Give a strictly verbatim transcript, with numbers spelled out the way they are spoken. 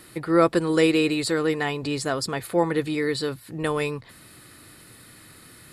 I grew up in the late eighties, early nineties. That was my formative years of knowing